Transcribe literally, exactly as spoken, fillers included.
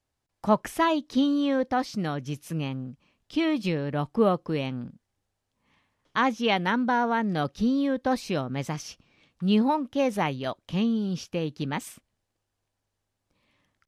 国際金融都市の実現きゅうじゅうろくおくえん。アジアナンバーワンの金融都市を目指し、日本経済を牽引していきます。